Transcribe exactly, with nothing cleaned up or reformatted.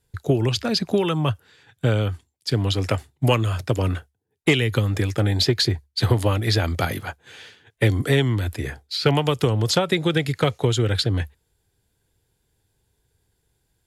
kuulostaisi kuulemma ö, semmoiselta vanhahtavan elegantilta, niin siksi se on vaan isänpäivä. En, en mä tiedä. Sama tuo, mutta saatiin kuitenkin kakkua syödäksemme.